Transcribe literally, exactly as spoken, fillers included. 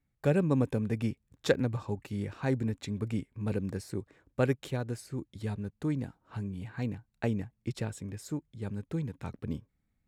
ꯀꯔꯝꯕ ꯃꯇꯝꯗꯒꯤ ꯆꯠꯅꯕ ꯍꯧꯈꯤ ꯍꯥꯏꯕꯅꯆꯤꯡꯕꯒꯤ ꯃꯔꯝꯗꯁꯨ ꯄꯔꯤꯈ꯭ꯌꯥꯗꯁꯨ ꯌꯥꯝꯅ ꯇꯣꯏꯅ ꯍꯪꯉꯤ ꯍꯥꯏꯅ ꯑꯩꯅ ꯏꯆꯥꯁꯤꯡꯗꯁꯨ ꯌꯥꯝꯅ ꯇꯣꯏꯅ ꯇꯥꯛꯄꯅꯤ꯫